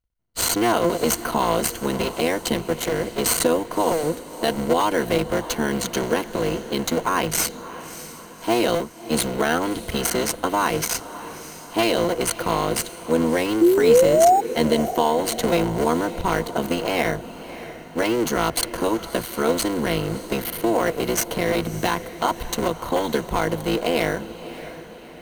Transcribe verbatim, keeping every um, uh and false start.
Snow is caused when the air temperature is so cold that water vapor turns directly into ice. Hail is round pieces of ice. Hail is caused when rain freezes and then falls to a warmer part of the air. Raindrops coat the frozen rain before it is carried back up to a colder part of the air